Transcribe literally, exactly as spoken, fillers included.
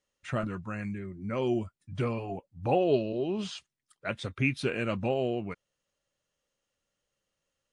try their brand new No Dough Bowls. That's a pizza in a bowl with